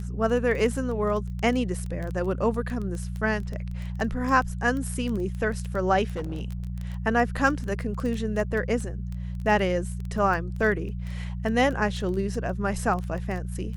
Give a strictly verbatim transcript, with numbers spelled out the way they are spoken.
whether there is in the world any despair that would overcome this frantic and perhaps unseemly thirst for life in me. And I've come to the conclusion that there isn't, that is, till I'm thirty, and then I shall lose it of myself, I fancy.